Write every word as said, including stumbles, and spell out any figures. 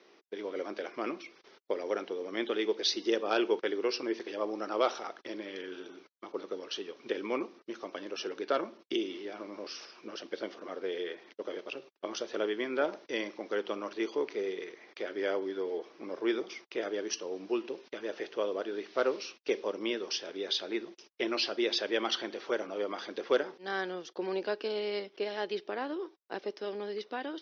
le digo que levante las manos, colabora en todo momento, le digo que si lleva algo peligroso, me dice que llevaba una navaja en el, me acuerdo qué bolsillo, del mono, mis compañeros se lo quitaron y ya nos, nos empezó a informar de lo que había pasado. Vamos hacia la vivienda, en concreto nos dijo que, que había oído unos ruidos, que había visto un bulto, que había efectuado varios disparos, que por miedo se había salido, que no sabía si había más gente fuera o no había más gente fuera. Nada, nos comunica que, que ha disparado, ha efectuado unos disparos